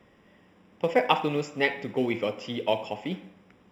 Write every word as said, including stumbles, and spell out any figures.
perfect afternoon snack to go with your tea or coffee